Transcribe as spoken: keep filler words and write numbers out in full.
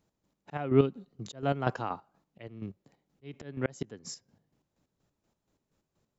Haig Road, Jalan Lekar, and Nathan Residence.